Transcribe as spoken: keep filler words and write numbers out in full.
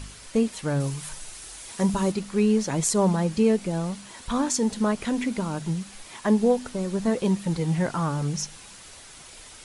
They throve, and by degrees I saw my dear girl pass into my country garden and walk there with her infant in her arms.